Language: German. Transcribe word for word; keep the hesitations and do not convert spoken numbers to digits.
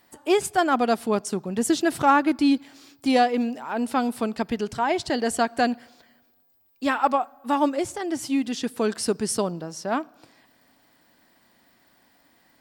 ist dann aber der Vorzug? Und das ist eine Frage, die, die er im Anfang von Kapitel drei stellt. Er sagt dann, ja, aber warum ist denn das jüdische Volk so besonders? Ja?